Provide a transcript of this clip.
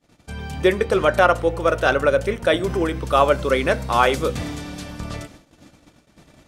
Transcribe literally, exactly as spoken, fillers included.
திண்டுக்கல் வட்டார போக்குவரத்து அலுவலகத்தில் கையூட்டு ஒழிப்பு காவல்துறையினர் ஆய்வு.